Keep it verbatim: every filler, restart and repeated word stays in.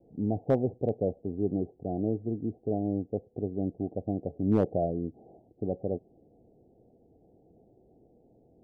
masowych protestów z jednej strony, z drugiej strony też prezydent Łukaszenka się miota i chyba coraz